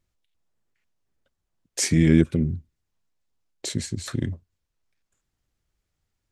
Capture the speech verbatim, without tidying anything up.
Sí, yo también. Sí, sí, sí.